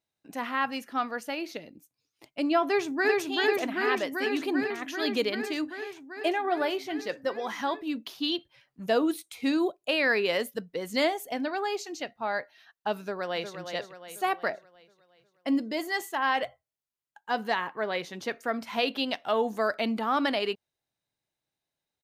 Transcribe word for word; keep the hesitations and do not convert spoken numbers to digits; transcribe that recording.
to have these conversations. And y'all, there's routines there's, and there's, habits there's, that you can there's, actually there's, get into there's, there's, in a relationship that will help you keep those two areas, the business and the relationship part of the relationship, the relationship separate. And the business side of that relationship from taking over and dominating